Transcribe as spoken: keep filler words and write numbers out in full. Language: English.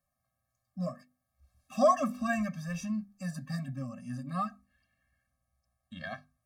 Look, part of playing a position is dependability, is it not? Yeah.